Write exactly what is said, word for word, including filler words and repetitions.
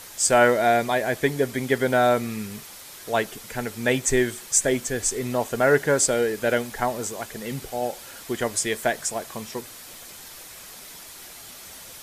So um, I, I think they've been given um, like kind of native status in North America, so they don't count as like an import, which obviously affects like construct